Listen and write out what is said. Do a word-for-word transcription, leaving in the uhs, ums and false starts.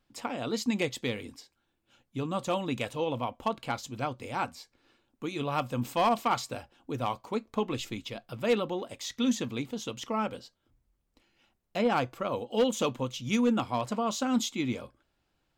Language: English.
entire listening experience. You'll not only get all of our podcasts without the ads, but you'll have them far faster with our quick publish feature available exclusively for subscribers. A I Pro also puts you in the heart of our sound studio.